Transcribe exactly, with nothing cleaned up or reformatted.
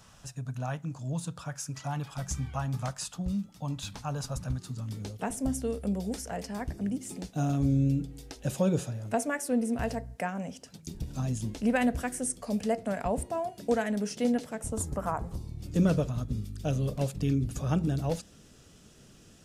Wir begleiten große Praxen, kleine Praxen beim Wachstum und alles, was damit zusammengehört. Was machst du im Berufsalltag am liebsten? Ähm, Erfolge feiern. Was magst du in diesem Alltag gar nicht? Reisen. Lieber eine Praxis komplett neu aufbauen oder eine bestehende Praxis beraten? Immer beraten, also auf dem vorhandenen Aufbau.